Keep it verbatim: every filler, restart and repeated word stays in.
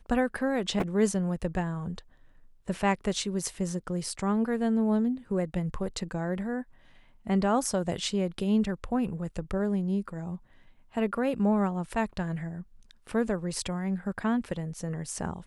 But her courage had risen with a bound. The fact that she was physically stronger than the woman who had been put to guard her, and also that she had gained her point with the burly Negro, had a great moral effect on her, further restoring her confidence in herself.